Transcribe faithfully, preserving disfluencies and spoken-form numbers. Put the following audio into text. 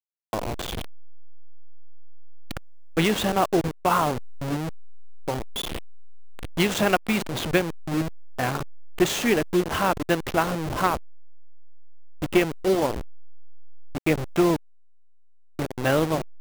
Og Jesus han har åbenbaret Gud for os. Jesus han har vist os, hvem Gud er. Det syn af Gud har vi, den klarhed har vi igennem ordet, igennem dåb, igennem nadver,